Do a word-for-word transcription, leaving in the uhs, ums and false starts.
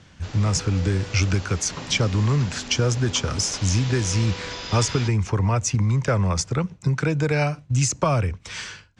în astfel de judecăți. Și adunând ceas de ceas, zi de zi, astfel de informații în mintea noastră, încrederea dispare.